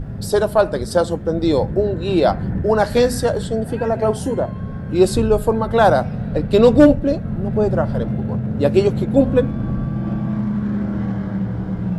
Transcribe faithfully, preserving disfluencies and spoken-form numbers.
Será falta que sea sorprendido un guía, una agencia, eso significa la clausura. Y decirlo de forma clara, el que no cumple no puede trabajar en Pucón. Y aquellos que cumplen